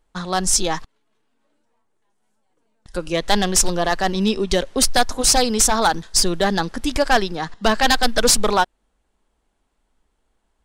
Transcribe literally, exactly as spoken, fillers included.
lansia. Kegiatan yang diselenggarakan ini, ujar Ustadz Husaini Sahlan, sudah enam ketiga kalinya, bahkan akan terus berlangsung